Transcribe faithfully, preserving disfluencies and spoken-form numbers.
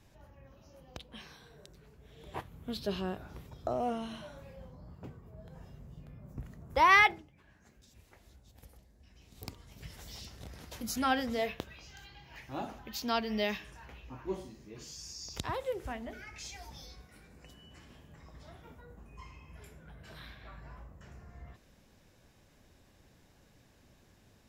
Where's the hat? Uh, Dad! It's not in there. Huh? It's not in there. Of course it is. I didn't find it.